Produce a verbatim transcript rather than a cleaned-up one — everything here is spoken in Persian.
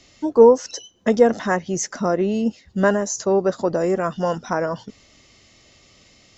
او گفت اگر پرهیزکاری من از تو به خدای رحمان پناه می